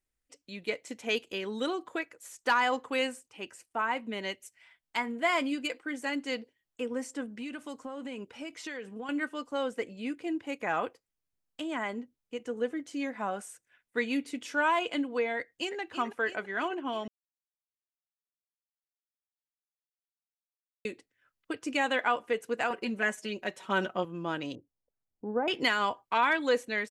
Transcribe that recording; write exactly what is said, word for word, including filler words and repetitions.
You get to take a little quick style quiz, takes five minutes, and then you get presented a list of beautiful clothing, pictures, wonderful clothes that you can pick out and get delivered to your house for you to try and wear in the comfort of your own home. Put together outfits without investing a ton of money. Right now, our listeners